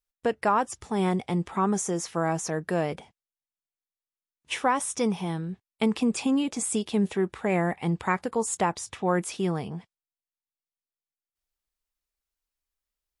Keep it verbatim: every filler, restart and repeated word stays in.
but God's plan and promises for us are good. Trust in Him, and continue to seek Him through prayer and practical steps towards healing.